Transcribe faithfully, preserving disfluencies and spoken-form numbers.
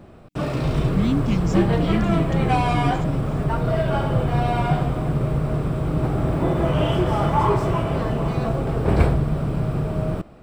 nine thousand eight hundred.